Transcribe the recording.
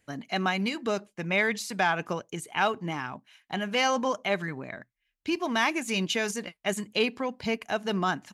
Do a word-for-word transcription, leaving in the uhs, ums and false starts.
And my new book, The Marriage Sabbatical, is out now and available everywhere. People magazine chose it as an April pick of the month.